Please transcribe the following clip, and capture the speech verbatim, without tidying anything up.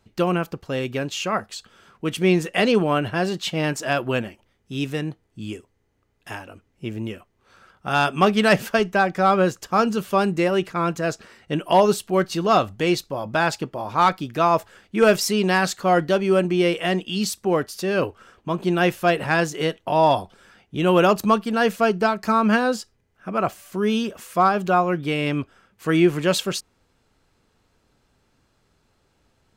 don't have to play against sharks, which means anyone has a chance at winning. Even you, Adam, even you. Uh, Monkey Knife Fight dot com has tons of fun daily contests in all the sports you love. Baseball, basketball, hockey, golf, U F C, NASCAR, W N B A, and esports too. Monkey Knife Fight has it all. You know what else Monkey Knife Fight dot com has? How about a free five dollar game for you for just for